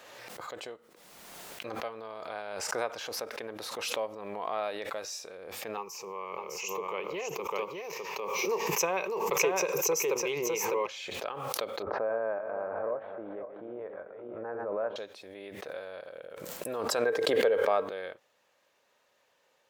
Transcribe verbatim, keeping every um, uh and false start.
Хочу, напевно, сказати, що все-таки не безкоштовному, а якась фінансова штука є. Штука тобто, є тобто, ну, це, ну, окей, це, це, це стабільні це, це гроші. Та? Тобто це гроші, які не залежать від... Ну, це не такі перепади